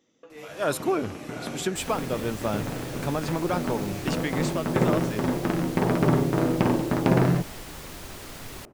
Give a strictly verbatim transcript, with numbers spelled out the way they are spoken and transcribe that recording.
Ja, ist cool. Ist bestimmt spannend auf jeden Fall. Kann man sich mal gut angucken. Ich bin gespannt, wie es aussieht.